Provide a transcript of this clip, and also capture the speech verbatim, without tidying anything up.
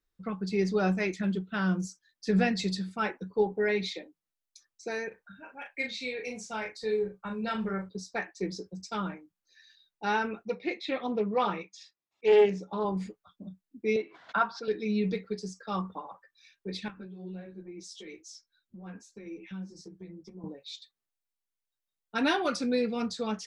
property is worth eight hundred pounds to venture to fight the corporation. So that gives you insight to a number of perspectives at the time. Um, the picture on the right is of the absolutely ubiquitous car park, which happened all over these streets once the houses had been demolished. I now want to move on to our